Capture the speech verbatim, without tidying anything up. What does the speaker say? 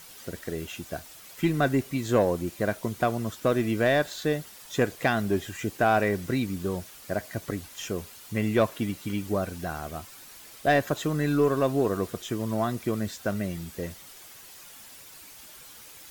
per crescita. Film ad episodi che raccontavano storie diverse cercando di suscitare brivido e raccapriccio negli occhi di chi li guardava. Eh, facevano il loro lavoro, lo facevano anche onestamente.